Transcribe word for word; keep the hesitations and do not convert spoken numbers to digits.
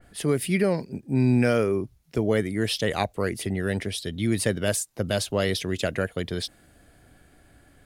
So if you don't know the way that your state operates and you're interested, you would say the best the best way is to reach out directly to the state?